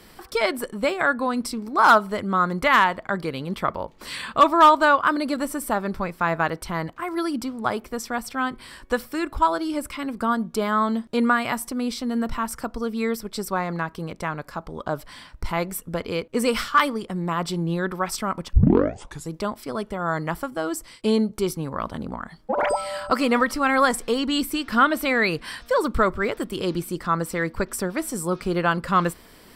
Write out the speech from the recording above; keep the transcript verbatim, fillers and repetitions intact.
Kids, they are going to love that mom and dad are getting in trouble. Overall, though, I'm going to give this a seven point five out of ten. I really do like this restaurant. The food quality has kind of gone down in my estimation in the past couple of years, which is why I'm knocking it down a couple of pegs, but it is a highly Imagineered restaurant, which because I don't feel like there are enough of those in Disney World anymore. Okay, number two on our list, A B C Commissary. Feels appropriate that the A B C Commissary quick service is located on Commissary